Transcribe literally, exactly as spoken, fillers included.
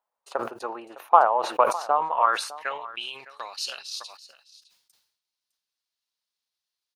of the deleted files, but some are still being processed.